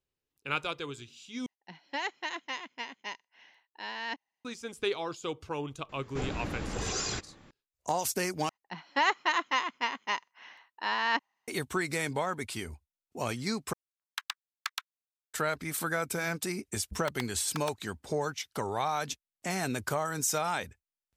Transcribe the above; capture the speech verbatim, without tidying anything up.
And I thought there was a huge... uh, since they are so prone to ugly offensive shots. Allstate wants uh, your pregame barbecue, while you... Pre- trap you forgot to empty is prepping to smoke your porch, garage, and the car inside.